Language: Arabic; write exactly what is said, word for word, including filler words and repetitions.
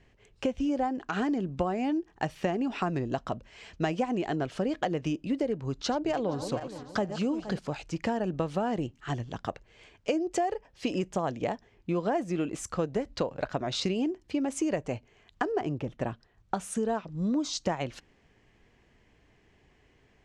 كثيرا عن البايرن الثاني وحامل اللقب، ما يعني أن الفريق الذي يدربه تشابي ألونسو قد يوقف احتكار البافاري على اللقب. إنتر في إيطاليا يغازل الإسكوديتو رقم عشرين في مسيرته. أما إنجلترا الصراع مشتعل